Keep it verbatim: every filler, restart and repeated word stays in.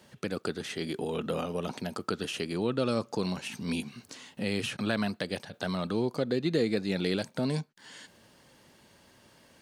például a közösségi oldal, valakinek a közösségi oldala, akkor most mi? És lementegethetem a dolgokat, de egy ideig ez ilyen lélektani.